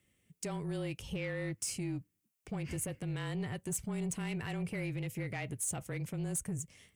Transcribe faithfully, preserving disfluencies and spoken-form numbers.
don't really care to point this at the men at this point in time. I don't care even if you're a guy that's suffering from this, because